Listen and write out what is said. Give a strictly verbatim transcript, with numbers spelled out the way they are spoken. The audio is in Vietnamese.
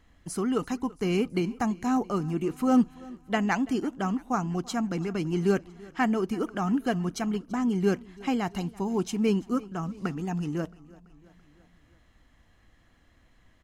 Số lượng khách quốc tế đến tăng cao ở nhiều địa phương. Đà Nẵng thì ước đón khoảng một trăm bảy mươi bảy nghìn lượt, Hà Nội thì ước đón gần một trăm lẻ ba nghìn lượt, hay là thành phố Hồ Chí Minh ước đón bảy mươi lăm nghìn lượt.